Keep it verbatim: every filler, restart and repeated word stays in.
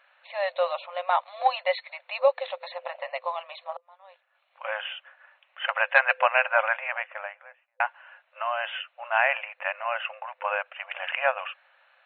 de todos, un lema muy descriptivo. ¿Qué es lo que se pretende con el mismo, don Manuel? Pues se pretende poner de relieve que la Iglesia no es una élite, no es un grupo de privilegiados,